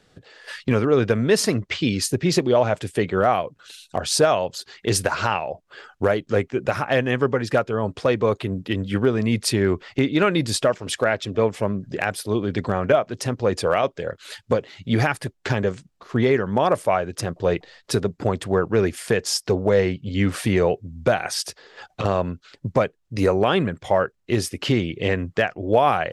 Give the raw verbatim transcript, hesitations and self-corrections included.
You know, the, really the missing piece, the piece that we all have to figure out ourselves is the how, right? Like the, the and everybody's got their own playbook, and, and you really need to, you don't need to start from scratch and build from the, absolutely the ground up. The templates are out there, but you have to kind of create or modify the template to the point to where it really fits the way you feel best. Um, but the alignment part is the key, and that why